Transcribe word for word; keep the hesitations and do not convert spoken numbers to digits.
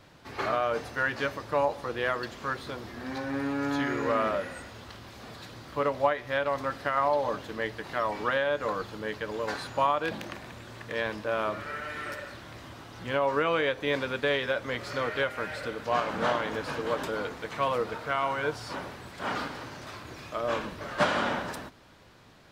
Uh, it's very difficult for the average person to uh, put a white head on their cow, or to make the cow red, or to make it a little spotted. And um, you know, really at the end of the day, that makes no difference to the bottom line as to what the, the color of the cow is. Um,